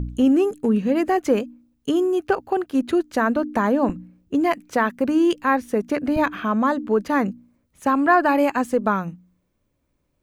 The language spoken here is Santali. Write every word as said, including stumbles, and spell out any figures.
ᱤᱧᱤᱧ ᱩᱭᱦᱟᱹᱨ ᱮᱫᱟ ᱡᱮ ᱤᱧ ᱱᱤᱛᱚᱜ ᱠᱷᱚᱱ ᱠᱤᱪᱷᱩ ᱪᱟᱸᱫᱳ ᱛᱟᱭᱚᱢ ᱤᱧᱟᱹᱜ ᱪᱟᱹᱠᱨᱤ ᱟᱨ ᱥᱮᱪᱮᱫ ᱨᱮᱭᱟᱜ ᱦᱟᱢᱟᱞ ᱵᱳझᱟᱧ ᱥᱟᱢᱲᱟᱣ ᱫᱟᱲᱮᱭᱟᱜᱼᱟ ᱥᱮ ᱵᱟᱝ ᱾